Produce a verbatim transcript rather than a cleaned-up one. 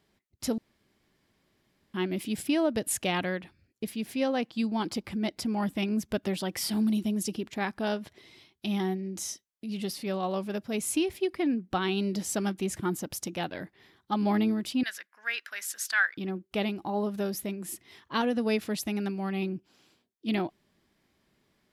to time. If you feel a bit scattered, if you feel like you want to commit to more things, but there's like so many things to keep track of and you just feel all over the place, see if you can bind some of these concepts together. A morning routine is a great place to start, you know, getting all of those things out of the way first thing in the morning. You know,